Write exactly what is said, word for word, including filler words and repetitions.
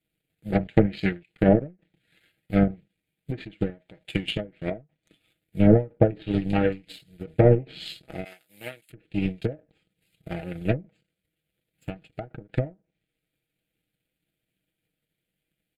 one twenty series Prada. Um, this is where I've got to so far. Now I've basically made the base uh, nine fifty in depth uh, and length, front to back of the car.